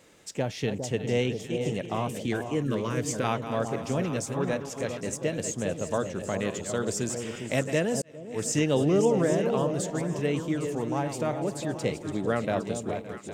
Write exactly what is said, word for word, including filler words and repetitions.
Discussion today, kicking it off here in the livestock market. Joining us for that discussion is Dennis Smith of Archer Financial Services. And Dennis, we're seeing a little red on the screen today here for livestock. What's your take as we round out this week?